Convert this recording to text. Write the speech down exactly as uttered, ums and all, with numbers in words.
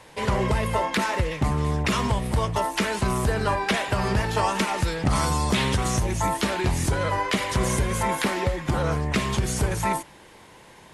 Ain't no wife about it. I'ma fuck her friends and send her back to metro housing. I'm too sexy for this girl, too sexy for your girl, too sexy.